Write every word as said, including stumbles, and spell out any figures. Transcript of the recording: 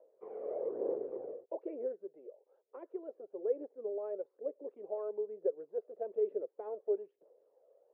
Okay, here's the deal. Oculus is the latest in a line of slick-looking horror movies that resist the temptation of found footage